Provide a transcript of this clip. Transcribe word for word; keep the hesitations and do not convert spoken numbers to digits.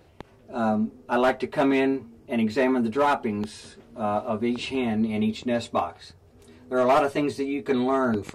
Um, I like to come in and examine the droppings uh, of each hen in each nest box. There are a lot of things that you can learn